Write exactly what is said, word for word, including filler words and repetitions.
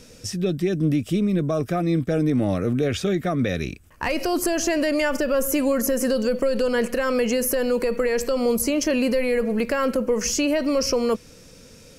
Si do të jetë ndikimi në Ballkanin Perëndimor, vlerësoi Kamberi. Ai thotë se është ende mjaft e pasigurt se si do të veprojë Donald Trump, megjithëse nuk e përjashton mundësinë që lideri republikan të përfshihet më shumë në